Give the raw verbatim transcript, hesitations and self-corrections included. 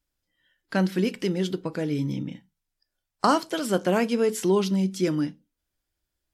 Конфликты между поколениями. Автор затрагивает сложные темы.